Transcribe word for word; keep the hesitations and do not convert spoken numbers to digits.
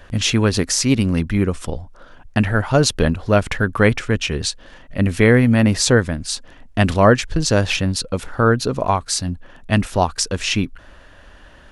and she was exceedingly beautiful. And her husband left her great riches, and very many servants, and large possessions of herds of oxen and flocks of sheep.